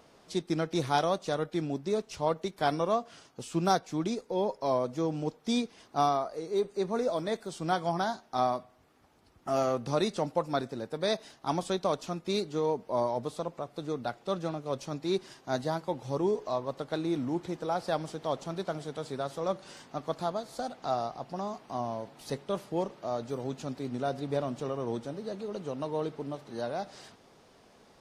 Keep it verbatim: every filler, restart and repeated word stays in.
तीनोटी हार चारोटी मुदी और छटी कानर सुना चूड़ी और जो मोती एभली अनेक सुना गहना धरी चंपट मारी तेबे आम सहित अच्छी जो अवसर प्राप्त जो डाक्तर जनक अच्छा जहाँ घर गतकाली लुट होता से आम सहित अच्छा सहित सीधा सड़क कथा सर आपण सेक्टर फोर जो रोच नीलाद्री बिहार अंचल रोच जहाँकि गोटे जनगहलीपूर्ण जगह